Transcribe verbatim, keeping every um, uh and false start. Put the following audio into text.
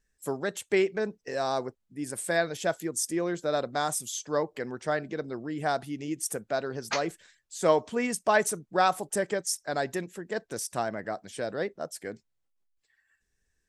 for Rich Bateman. Uh, with he's a fan of the Sheffield Steelers that had a massive stroke, and we're trying to get him the rehab he needs to better his life. So please buy some raffle tickets. And I didn't forget this time I got in the shed, right? That's good.